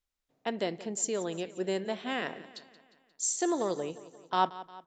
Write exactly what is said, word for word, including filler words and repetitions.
and then concealing it within the hand. Similarly, ob